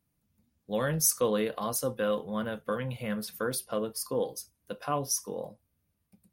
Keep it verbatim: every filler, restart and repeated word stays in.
Lawrence Scully also built one of Birmingham's first public schools, the Powell School.